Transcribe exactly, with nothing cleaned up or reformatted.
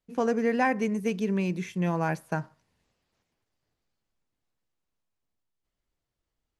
alabilirler denize girmeyi düşünüyorlarsa.